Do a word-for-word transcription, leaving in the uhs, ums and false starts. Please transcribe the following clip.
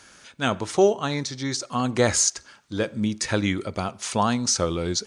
Now, before I introduce our guest, let me tell you about Flying Solos